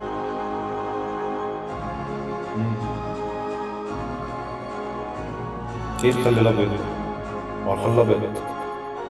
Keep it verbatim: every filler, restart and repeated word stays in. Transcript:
كيف خلي الابيض؟ وخلي الابيض